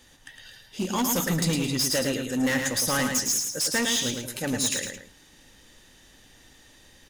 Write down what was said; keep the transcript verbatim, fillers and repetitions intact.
He also continued his study of the natural sciences, especially of chemistry.